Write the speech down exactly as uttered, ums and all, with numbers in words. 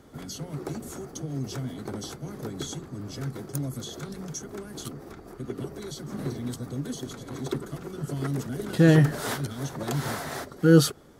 and saw an eight-foot-tall giant in a sparkling sequin jacket pull off a stunning triple axel. It would not be as surprising as the delicious taste of Cumberland Farms. Okay. This